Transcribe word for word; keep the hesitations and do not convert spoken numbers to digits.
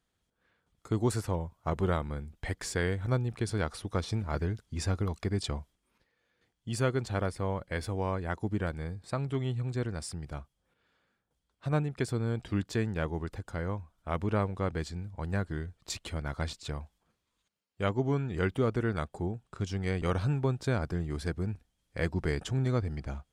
그곳에서 아브라함은 백 세에 하나님께서 약속하신 아들 이삭을 얻게 되죠. 이삭은 자라서 에서와 야곱이라는 쌍둥이 형제를 낳습니다. 하나님께서는 둘째인 야곱을 택하여 아브라함과 맺은 언약을 지켜나가시죠. 야곱은 열두 아들을 낳고 그 중에 열한 번째 아들 요셉은 애굽의 총리가 됩니다.